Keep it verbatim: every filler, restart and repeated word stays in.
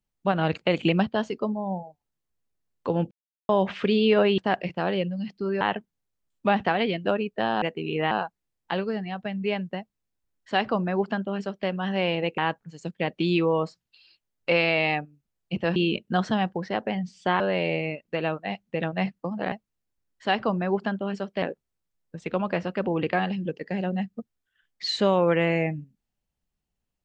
Bueno, el, el clima está así como, como un poco frío y esta- estaba leyendo un estudio, bueno, estaba leyendo ahorita creatividad, algo que tenía pendiente. Sabes cómo me gustan todos esos temas de, de cada procesos creativos. eh, esto- y no sé, me puse a pensar de, de la, UNE- de la UNESCO, ¿verdad? ¿Sabes cómo me gustan todos esos temas? Así como que esos que publican en las bibliotecas de la UNESCO sobre